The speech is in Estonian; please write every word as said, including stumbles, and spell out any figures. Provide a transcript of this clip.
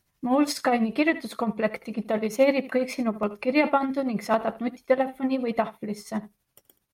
Moleskine kirjutuskomplekt digitaliseerib kõik sinu poolt kirja pandu ning saadab nutitelefoni või tahvlisse.